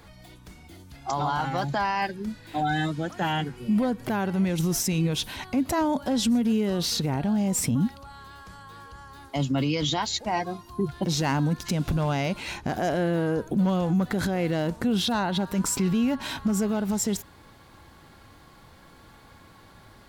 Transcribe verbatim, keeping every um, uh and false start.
Olá, Olá, boa tarde. Olá, boa tarde. Boa tarde, meus docinhos. Então, as Marias chegaram, é assim? As Marias já chegaram. Já há muito tempo, não é? Uh, uma, uma carreira que já, já tem que se lhe diga, mas agora vocês